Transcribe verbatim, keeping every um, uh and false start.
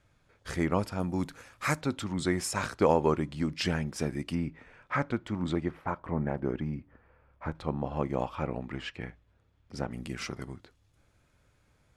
خیرات هم بود حتی تو روزای سخت آوارگی و جنگ زدگی، حتی تو روزای فقر و نداری، حتی ماهای آخر عمرش که زمینگیر شده بود.